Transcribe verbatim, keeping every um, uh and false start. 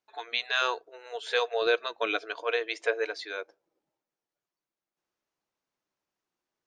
Combina un museo moderno con las mejores vistas de la ciudad.